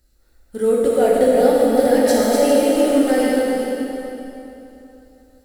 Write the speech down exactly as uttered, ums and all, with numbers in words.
రోడ్డుకు అడ్డంగా ముందర చాలా ఇల్లులు ఉన్నాయి.